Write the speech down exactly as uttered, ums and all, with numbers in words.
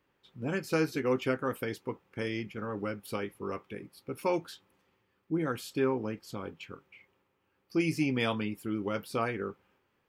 Then it says to go check our Facebook page and our website for updates. But folks, we are still Lakeside Church. Please email me through the website or